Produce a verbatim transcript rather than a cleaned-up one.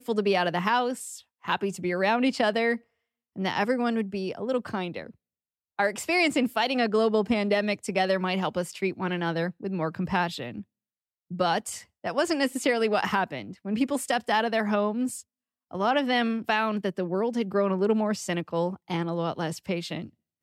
grateful to be out of the house, happy to be around each other, and that everyone would be a little kinder. Our experience in fighting a global pandemic together might help us treat one another with more compassion. But that wasn't necessarily what happened. When people stepped out of their homes, a lot of them found that the world had grown a little more cynical and a lot less patient.